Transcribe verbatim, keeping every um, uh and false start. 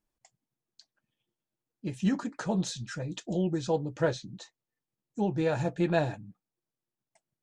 If you could concentrate always on the present, you'll be a happy man.